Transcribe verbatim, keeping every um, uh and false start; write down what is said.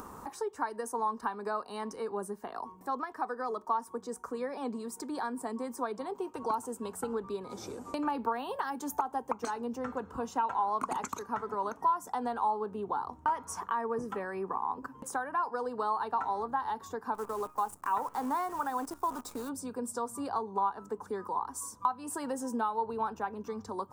I actually tried this a long time ago and it was a fail. I filled my CoverGirl lip gloss, which is clear and used to be unscented, so I didn't think the glosses mixing would be an issue. In my brain, I just thought that the Dragon Drink would push out all of the extra CoverGirl lip gloss and then all would be well. But I was very wrong. It started out really well. I got all of that extra CoverGirl lip gloss out, and then when I went to fill the tubes, you can still see a lot of the clear gloss. Obviously, this is not what we want Dragon Drink to look